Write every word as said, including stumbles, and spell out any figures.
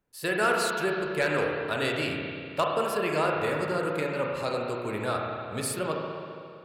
cedar strip canoe అనేది తప్పనిసరిగా దేవదారు కేంద్ర భాగంతో కూడిన మిశ్రమ